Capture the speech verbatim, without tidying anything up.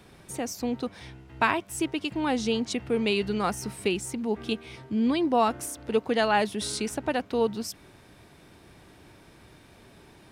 esse assunto, participe aqui com a gente por meio do nosso Facebook, no inbox, procura lá Justiça para Todos.